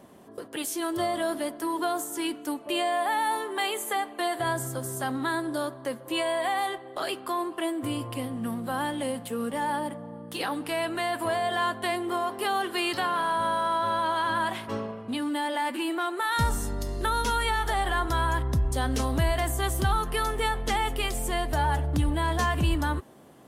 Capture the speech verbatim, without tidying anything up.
Fui prisionero de tu voz y tu piel. Me hice pedazos amándote fiel. Hoy comprendí que no vale llorar, que aunque me duela tengo que olvidar. Ni una lágrima más no voy a derramar. Ya no mereces lo que un día te quise dar. Ni una lágrima más.